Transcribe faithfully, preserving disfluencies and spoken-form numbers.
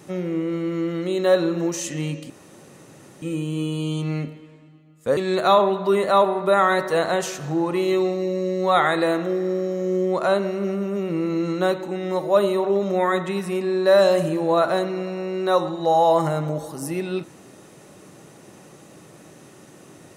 من المشركين ففي الأرض أربعة أشهر واعلموا أنكم غير معجز الله وأن الله مخزي